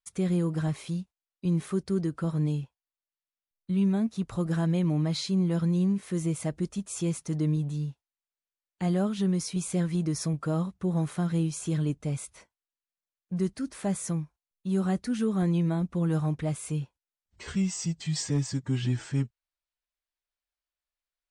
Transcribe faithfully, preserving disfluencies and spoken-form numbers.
Stéréographie, une photo de cornet. L'humain qui programmait mon machine learning faisait sa petite sieste de midi. Alors je me suis servi de son corps pour enfin réussir les tests. De toute façon, il y aura toujours un humain pour le remplacer. Crie si tu sais ce que j'ai fait.